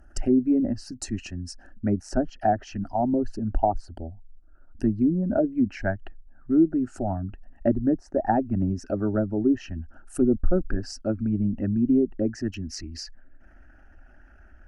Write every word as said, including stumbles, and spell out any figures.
Batavian institutions made such action almost impossible. The Union of Utrecht, rudely formed, admits the agonies of a revolution for the purpose of meeting immediate exigencies.